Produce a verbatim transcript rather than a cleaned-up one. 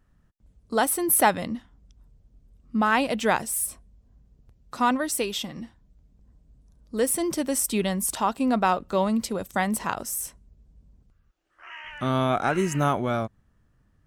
Lesson seven. My address. Conversation. Listen to the students talking about going to a friend's house. Uh, Ali's not well.